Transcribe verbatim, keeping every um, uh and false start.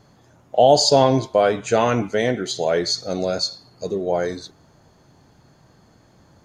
All songs by John Vanderslice unless otherwise